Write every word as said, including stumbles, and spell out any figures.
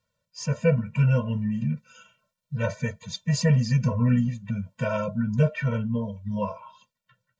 Sa faible teneur en huile l'a faite spécialisée dans l'olive de table naturellement noire.